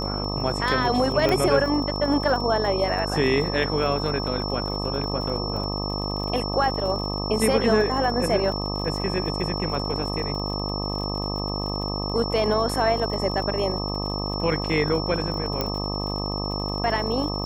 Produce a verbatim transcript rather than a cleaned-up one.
Como así que ah, muy bueno y seguramente no... nunca lo he jugado en la vida, la verdad. Sí, he jugado sobre todo el cuatro, solo el cuatro he jugado. ¿El cuatro? ¿En sí, serio? ¿Estás hablando en es, serio? Es que, es, es que es el que más cosas tiene. Usted no sabe lo que se está perdiendo. ¿Por qué? ¿Cuál es el mejor? Para mí,